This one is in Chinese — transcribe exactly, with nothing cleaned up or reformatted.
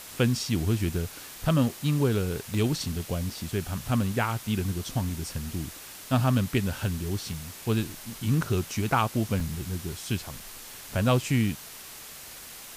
分析，我会觉得他们因为了流行的关系，所以他们压低了那个创意的程度，让他们变得很流行，或者迎合绝大部分人的那个市场，反倒去